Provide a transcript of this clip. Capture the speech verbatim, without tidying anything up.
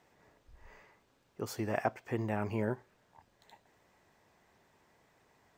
You'll see the apt pin down here.